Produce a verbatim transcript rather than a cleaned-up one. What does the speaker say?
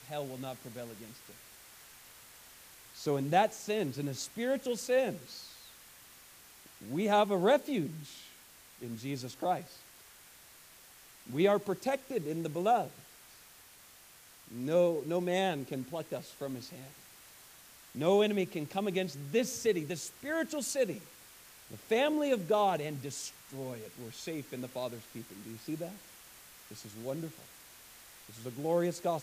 hell will not prevail against it. So in that sense, in a spiritual sense, we have a refuge in Jesus Christ. We are protected in the beloved. No, no man can pluck us from his hand. No enemy can come against this city, this spiritual city, the family of God, and destroy it. We're safe in the Father's keeping. Do you see that? This is wonderful. This is a glorious gospel.